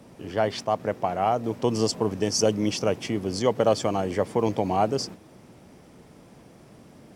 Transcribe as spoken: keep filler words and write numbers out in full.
já está preparado, todas as providências administrativas e operacionais já foram tomadas.